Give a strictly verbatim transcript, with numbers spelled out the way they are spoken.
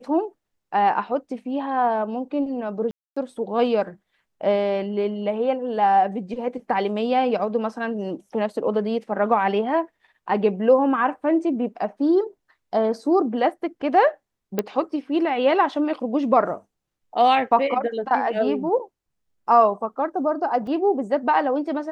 آه، احط فيها ممكن بروجيكتور صغير، آه، اللي هي الفيديوهات التعليميه، يقعدوا مثلا في نفس الاوضه دي يتفرجوا عليها. اجيب لهم، عارفه انت بيبقى فيه آه، سور بلاستيك كده بتحطي فيه العيال عشان ما يخرجوش بره. اه عارفاه، ده فكرت لطيف قوي. اجيبه. اه فكرت برضو اجيبه، بالذات بقى لو انت مثلا